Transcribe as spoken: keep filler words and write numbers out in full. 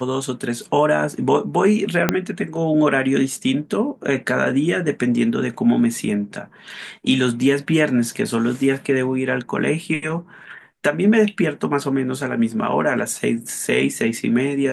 dos o tres horas. Voy, voy- realmente tengo un horario distinto eh, cada día dependiendo de cómo me sienta. Y los días viernes, que son los días que debo ir al colegio, también me despierto más o menos a la misma hora, a las seis, seis, seis y media.